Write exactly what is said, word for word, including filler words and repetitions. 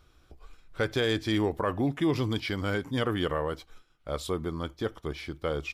Хотя эти его прогулки уже начинают нервировать. Особенно тех, кто считает,